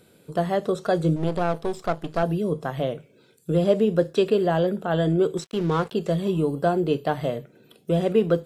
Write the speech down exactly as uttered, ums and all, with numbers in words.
होता है तो उसका जिम्मेदार तो उसका पिता भी होता है। वह भी बच्चे के लालन पालन में उसकी माँ की तरह योगदान देता है। वह भी